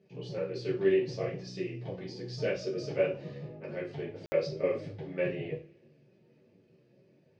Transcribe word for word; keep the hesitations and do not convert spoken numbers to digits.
Awesome. It's so really exciting to see Poppy's success at this event, and hopefully the first of many